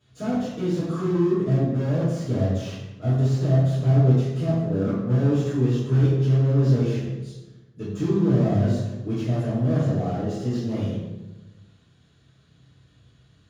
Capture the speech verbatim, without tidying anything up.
Such is a crude and bad sketch of the steps by which Kepler rose to his great generalizations, the two laws which have immortalized his name.